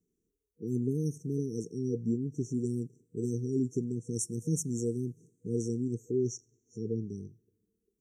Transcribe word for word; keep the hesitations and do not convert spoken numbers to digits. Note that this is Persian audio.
آن وقت مرا از آب بیرون کشیدند و در حالی که نفس نفس می‌زدم بر زمین خشک خواباندند.